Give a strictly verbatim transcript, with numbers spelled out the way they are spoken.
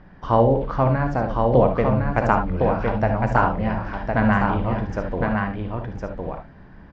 เขาเขาน่าจะเขาตรวจเป็นประจำอยู่แล้วแต่น้องสาวเนี่ยนานๆทีเขาถึงจะตรวจนานๆทีเขาถึงจะตรวจ